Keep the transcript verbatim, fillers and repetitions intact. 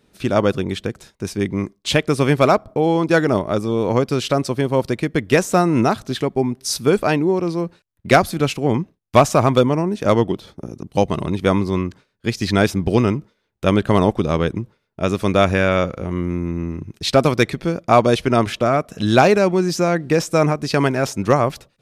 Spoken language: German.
viel Arbeit drin gesteckt. Deswegen checkt das auf jeden Fall ab. Und ja, genau. Also heute stand es auf jeden Fall auf der Kippe. Gestern Nacht, ich glaube um zwölf, ein Uhr oder so, gab es wieder Strom. Wasser haben wir immer noch nicht, aber gut, das braucht man auch nicht. Wir haben so einen richtig nicen Brunnen. Damit kann man auch gut arbeiten. Also von daher, ähm, ich stand auf der Kippe, aber ich bin am Start. Leider muss ich sagen, gestern hatte ich ja meinen ersten Draft.